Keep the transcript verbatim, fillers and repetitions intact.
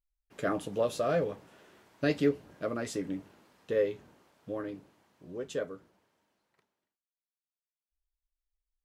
Council Bluffs, Iowa. Thank you. Have a nice evening, day, morning, whichever.